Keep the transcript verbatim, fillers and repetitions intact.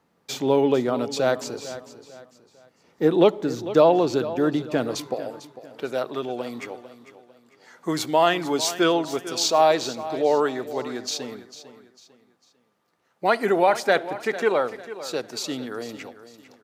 slowly on its axis. It looked as dull as a dirty tennis ball to that little angel, whose mind was filled with the size and glory of what he had seen. "I want you to watch that particular," said the senior angel.